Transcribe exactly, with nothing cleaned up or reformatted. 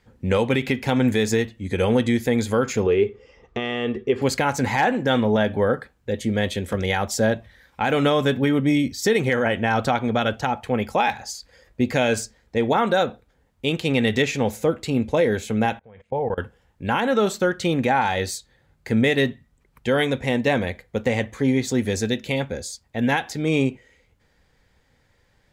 Nobody could come and visit. You could only do things virtually. And if Wisconsin hadn't done the legwork that you mentioned from the outset, I don't know that we would be sitting here right now talking about a top twenty class, because they wound up inking an additional thirteen players from that point forward. Nine of those thirteen guys committed during the pandemic, but they had previously visited campus. And that, to me,